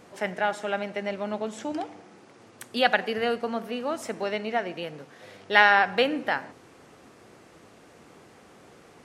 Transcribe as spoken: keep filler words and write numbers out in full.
centrados solamente en el bono consumo y a partir de hoy, como os digo, se pueden ir adhiriendo. La venta